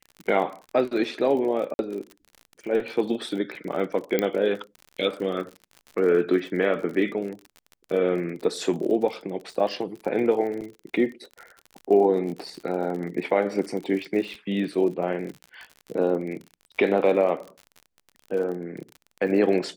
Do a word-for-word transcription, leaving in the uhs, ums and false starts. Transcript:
Ja, also ich glaube mal, also vielleicht versuchst du wirklich mal einfach generell erstmal äh, durch mehr Bewegung ähm, das zu beobachten, ob es da schon Veränderungen gibt. Und ähm, ich weiß jetzt natürlich nicht, wie so dein ähm, genereller ähm, Ernährungs